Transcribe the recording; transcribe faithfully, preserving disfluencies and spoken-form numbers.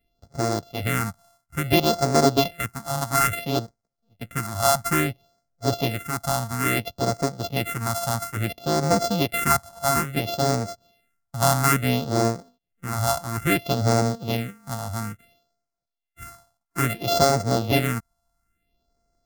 So, um, he did it a little bit at the anniversary because of Valkyrie, which is a two-pound weight, but I think this makes enough sense for his crew. Mostly it's just all of their crews, uh, maybe we're, we're hating him when, uh, he is, is sort of getting